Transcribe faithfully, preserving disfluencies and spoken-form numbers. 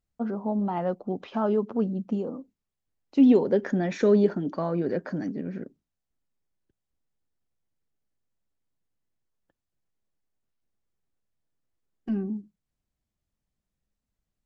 到时候买的股票又不一定，就有的可能收益很高，有的可能就是嗯。